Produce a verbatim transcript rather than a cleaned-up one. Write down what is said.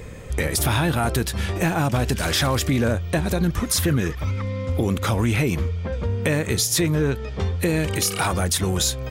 Er ist verheiratet, er arbeitet als Schauspieler, er hat einen Putzfimmel. Und Corey Haim. Er ist Single, er ist arbeitslos.